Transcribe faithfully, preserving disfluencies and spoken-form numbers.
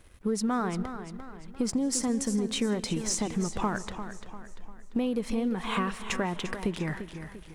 It was mine. His new sense of maturity set him apart, made of him a half-tragic figure.